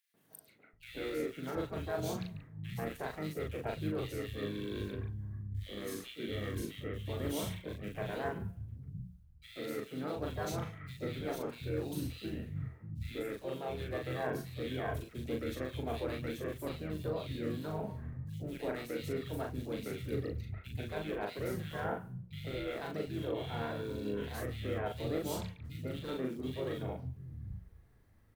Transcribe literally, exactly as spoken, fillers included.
Eh, si no lo contamos a esta gente, este partido que es el, el, el, el Podemos, el catalán, eh, si no lo contamos, tendríamos que un sí de forma unilateral sería el cincuenta y tres coma cuarenta y tres por ciento y el no un cuarenta y seis coma cincuenta y siete por ciento. En cambio, la prensa eh, ha metido al, a, este, a Podemos dentro del grupo de no.